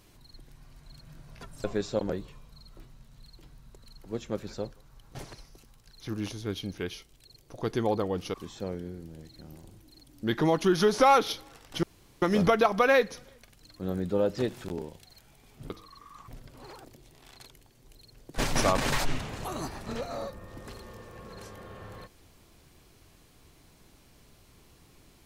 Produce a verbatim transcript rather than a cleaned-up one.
Ça fait ça, Mike. Pourquoi tu m'as fait ça? J'ai voulu juste mettre une flèche. Pourquoi t'es mort d'un one shot? T'es sérieux, mec hein. Mais comment tu veux que je sache? Tu m'as mis ah. une balle d'arbalète. Oh non mais dans la tête, toi. Ça.